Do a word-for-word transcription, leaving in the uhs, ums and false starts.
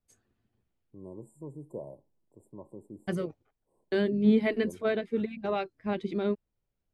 Na, das ist natürlich geil. Das macht natürlich Also äh, nie Hände ins Sinn. Feuer dafür legen, aber kann natürlich immer